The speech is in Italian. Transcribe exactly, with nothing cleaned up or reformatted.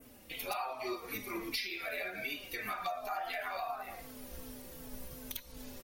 Claudio riproduceva realmente una battaglia navale.